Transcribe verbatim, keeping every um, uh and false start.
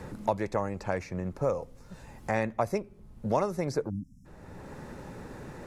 object orientation in Perl. And I think one of the things that